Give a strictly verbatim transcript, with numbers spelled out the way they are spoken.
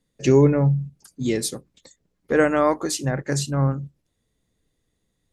ayuno y eso. Pero no, cocinar casi no,